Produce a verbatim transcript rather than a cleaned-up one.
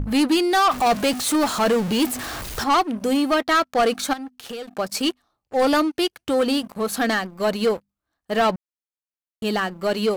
विभिन्न अपेक्षुहरूबीच थप दुईवटा परीक्षण खेलपछि ओलम्पिक टोली घोषणा गरियो र भेला गरियो।